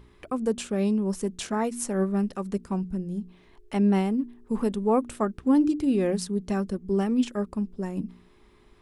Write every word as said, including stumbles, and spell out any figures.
of the train was a tried servant of the company, a man who had worked for twenty-two years without a blemish or complaint.